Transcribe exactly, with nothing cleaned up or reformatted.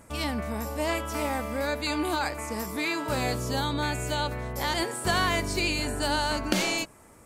Imperfect hair, perfumed hearts everywhere. Tell myself that inside she's ugly.